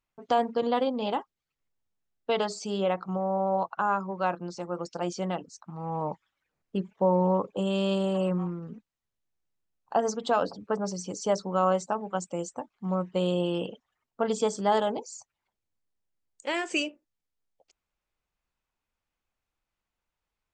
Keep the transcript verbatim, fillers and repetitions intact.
no tanto en la arenera, pero sí era como a jugar, no sé, juegos tradicionales, como tipo, em, ¿has escuchado? Pues no sé si, si has jugado esta o jugaste esta, como de policías y ladrones. Ah, sí.